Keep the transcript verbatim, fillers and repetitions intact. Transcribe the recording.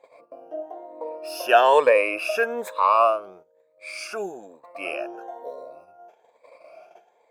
小垒深藏数点红。